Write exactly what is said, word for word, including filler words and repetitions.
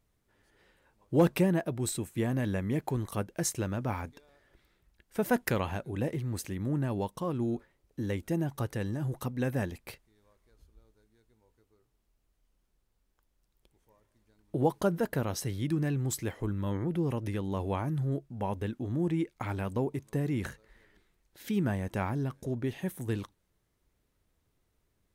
وكان أبو سفيان لم يكن قد أسلم بعد، ففكر هؤلاء المسلمون وقالوا: ليتنا قتلناه قبل ذلك. وقد ذكر سيدنا المصلح الموعود رضي الله عنه بعض الأمور على ضوء التاريخ فيما يتعلق بحفظ